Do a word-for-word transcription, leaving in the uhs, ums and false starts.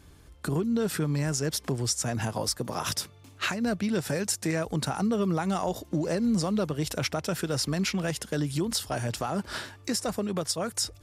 Gründe für mehr Selbstbewusstsein herausgebracht. Heiner Bielefeld, der unter anderem lange auch U N-Sonderberichterstatter für das Menschenrecht Religionsfreiheit war, ist davon überzeugt,